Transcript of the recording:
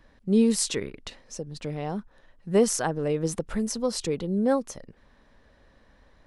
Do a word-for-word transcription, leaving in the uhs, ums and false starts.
"New Street," said Mister Hale. "This, I believe, is the principal street in Milton."